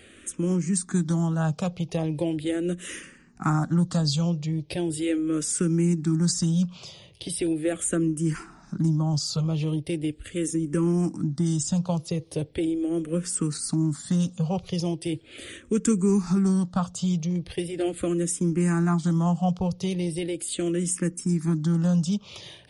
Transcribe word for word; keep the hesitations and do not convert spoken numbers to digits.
Jusque dans la capitale gambienne à l'occasion du quinzième sommet de l'O C I qui s'est ouvert samedi. L'immense majorité des présidents des cinquante-sept pays membres se sont fait représenter. Au Togo, le parti du président Faure Gnassingbé a largement remporté les élections législatives de lundi